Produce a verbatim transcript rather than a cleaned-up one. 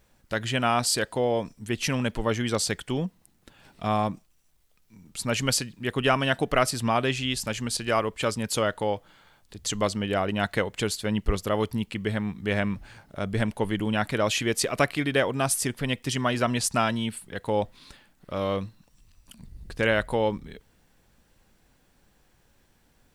takže nás jako většinou nepovažují za sektu. A snažíme se, jako děláme nějakou práci s mládeží, snažíme se dělat občas něco jako, teď třeba jsme dělali nějaké občerstvení pro zdravotníky během, během, během covidu, nějaké další věci. A taky lidé od nás z církve, někteří mají zaměstnání, jako, které jako